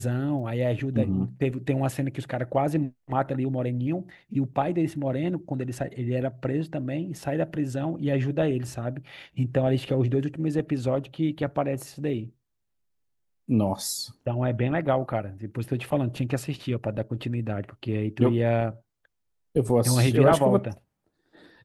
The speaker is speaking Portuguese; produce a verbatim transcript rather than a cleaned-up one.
aí ajuda. Uhum. Teve, tem uma cena que os caras quase matam ali o moreninho, e o pai desse moreno, quando ele sai, ele era preso também, sai da prisão e ajuda ele, sabe? Então, acho que é os dois últimos episódios que, que aparece isso daí. Nossa. Então é bem legal, cara. Depois tô te falando, tinha que assistir, ó, pra dar continuidade, porque aí tu Eu, ia eu vou ter uma assistir. Eu acho que eu vou, reviravolta.